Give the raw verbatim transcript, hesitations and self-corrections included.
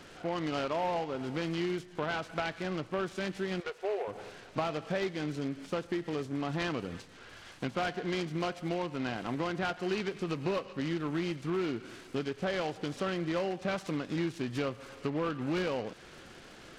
formula at all that has been used perhaps back in the first century and before by the pagans and such people as the Mohammedans. In fact, it means much more than that. I'm going to have to leave it to the book for you to read through the details concerning the Old Testament usage of the word will.